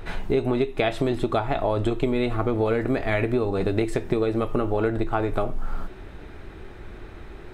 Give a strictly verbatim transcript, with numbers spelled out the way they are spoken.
एक मुझे कैश मिल चुका है और जो कि मेरे यहाँ पे वॉलेट में ऐड भी हो गई। तो देख सकते हो गाइस, मैं अपना वॉलेट दिखा देता हूँ।